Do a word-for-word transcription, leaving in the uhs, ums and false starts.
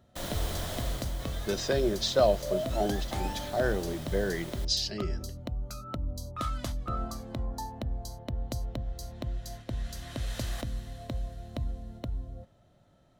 The thing itself was almost entirely buried in sand.